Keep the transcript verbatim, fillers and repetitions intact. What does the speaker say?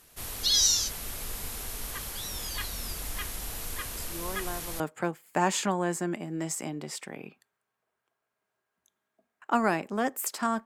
Your level of professionalism in this industry. All right, let's talk